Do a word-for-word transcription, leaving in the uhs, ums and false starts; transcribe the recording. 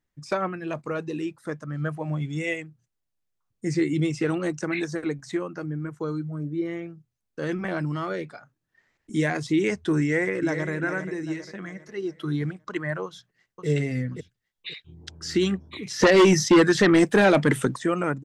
exámenes, las pruebas del I C F E también me fue muy bien. Y, y me hicieron un examen de selección, también me fue muy bien. Entonces me gané una beca. Y así estudié, la carrera eran de diez semestres y estudié mis primeros eh, cinco, seis, siete semestres a la perfección, la verdad.